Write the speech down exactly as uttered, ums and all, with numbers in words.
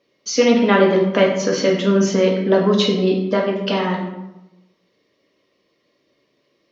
Alla versione finale del pezzo si aggiunse la voce di David Gahan.